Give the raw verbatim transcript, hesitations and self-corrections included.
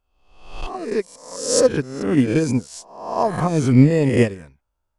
It is all kinds of men getting.